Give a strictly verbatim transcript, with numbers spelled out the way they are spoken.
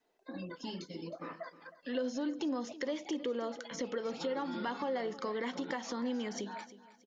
Los últimos tres títulos se produjeron bajo la discográfica Sony Music.